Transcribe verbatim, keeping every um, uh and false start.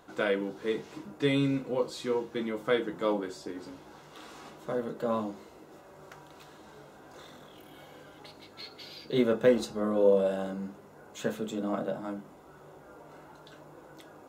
Day will pick. Dean, what's your been your favourite goal this season? Favourite goal? Either Peterborough or um, Sheffield United at home.